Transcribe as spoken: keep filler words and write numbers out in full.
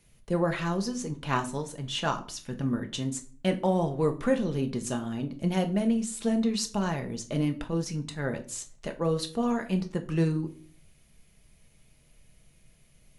There were houses and castles and shops for the merchants, and all were prettily designed and had many slender spires and imposing turrets that rose far into the blue